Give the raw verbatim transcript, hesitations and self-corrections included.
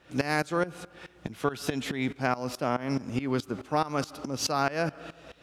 Nazareth in first century Palestine. He was the promised Messiah.